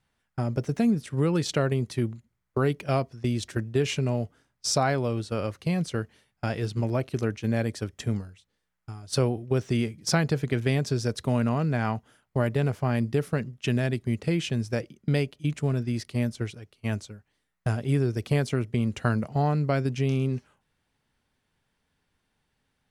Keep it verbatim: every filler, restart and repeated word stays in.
Uh, but the thing that's really starting to break up these traditional silos of cancer uh, is molecular genetics of tumors. Uh, so with the scientific advances that's going on now, we're identifying different genetic mutations that make each one of these cancers a cancer. Uh, either the cancer is being turned on by the gene